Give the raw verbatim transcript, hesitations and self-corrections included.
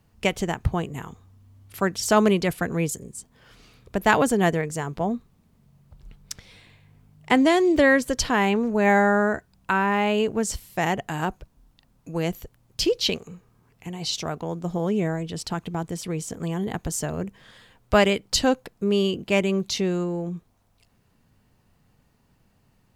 get to that point now for so many different reasons. But that was another example. And then there's the time where I was fed up with teaching and I struggled the whole year. I just talked about this recently on an episode, but it took me getting to